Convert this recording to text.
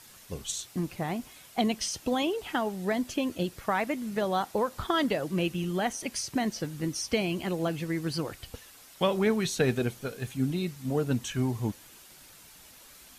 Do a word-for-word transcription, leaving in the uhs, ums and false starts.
loose. Okay. And explain how renting a private villa or condo may be less expensive than staying at a luxury resort. Well, we always say that if the, if you need more than two hotels,